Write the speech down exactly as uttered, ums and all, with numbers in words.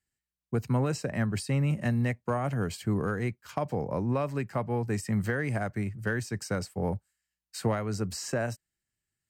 with Melissa Ambrosini and Nick Broadhurst, who are a couple, a lovely couple. They seem very happy, very successful. So I was obsessed.